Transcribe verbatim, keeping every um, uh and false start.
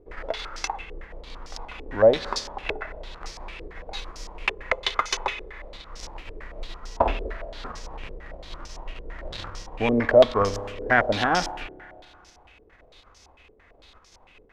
right, one cup of half and half,